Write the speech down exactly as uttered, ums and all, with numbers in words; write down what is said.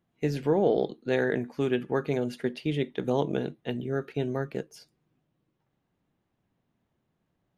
His role there included working on strategic development and European markets.